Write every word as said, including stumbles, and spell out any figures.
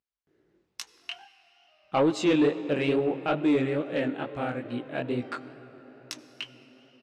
Auchiel riu abiriyo en apar gi adek.